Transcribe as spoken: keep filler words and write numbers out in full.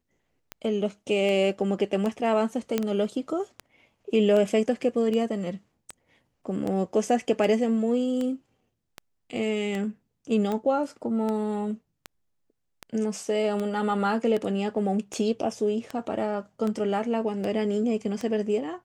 en los que como que te muestra avances tecnológicos y los efectos que podría tener, como cosas que parecen muy eh, inocuas, como, no sé, una mamá que le ponía como un chip a su hija para controlarla cuando era niña y que no se perdiera,